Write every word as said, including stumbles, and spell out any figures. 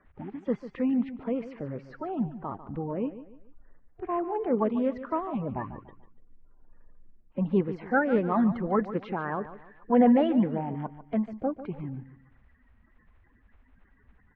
That's a strange place for a swing, thought the boy, but I wonder what he is crying about. And he was hurrying on towards the child when a maiden ran up and spoke to him.